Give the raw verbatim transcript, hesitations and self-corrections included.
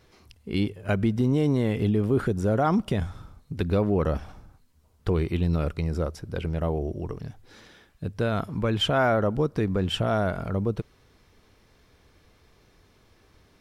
И объединение или выход за рамки договора той или иной организации, даже мирового уровня, это большая работа и большая работа